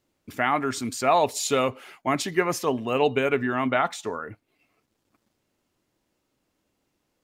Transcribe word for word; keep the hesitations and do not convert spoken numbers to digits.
founders themselves. So why don't you give us a little bit of your own backstory?